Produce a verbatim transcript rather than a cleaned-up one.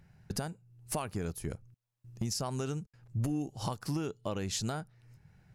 fark yaratıyor. İnsanların bu haklı arayışına